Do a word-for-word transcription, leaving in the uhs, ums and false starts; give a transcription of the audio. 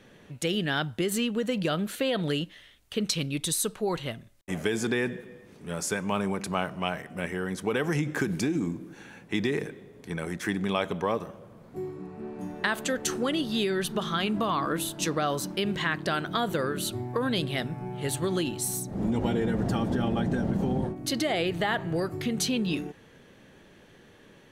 Dana, busy with a young family, continued to support him. He visited, you know, sent money, went to my, my, my hearings. Whatever he could do, he did. You know, he treated me like a brother. After twenty years behind bars, Jarrell's impact on others earning him his release. Nobody had ever talked to y'all like that before? Today, that work continued.